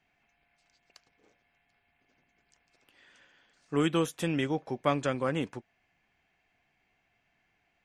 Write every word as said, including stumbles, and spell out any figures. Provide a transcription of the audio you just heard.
로이드 오스틴 미국 국방장관이 북